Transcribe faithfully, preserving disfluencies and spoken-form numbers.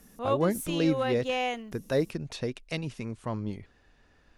I won't believe yet that they can take anything from you.